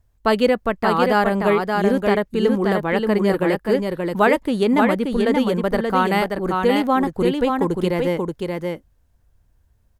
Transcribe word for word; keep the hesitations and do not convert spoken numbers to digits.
பகிரப்பட்ட ஆதாரங்கள் இரு தரப்பிலும் உள்ள வழக்கறிஞர்களுக்கு வழக்கு என்ன மதிப்புள்ளது என்பதற்கான ஒரு தெளிவான குறிப்பை கொடுக்கிறது.